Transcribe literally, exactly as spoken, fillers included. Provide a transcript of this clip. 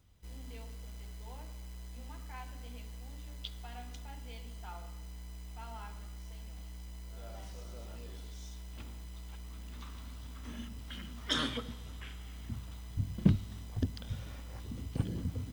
um Deus protetor e uma casa de refúgio para nos fazer salvos. Palavra do Senhor. Graças a Deus.